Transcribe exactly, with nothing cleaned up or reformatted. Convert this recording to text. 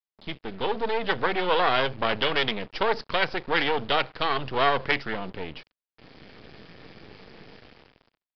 Keep the golden age of radio alive by donating at choice classic radio dot com to our Patreon page.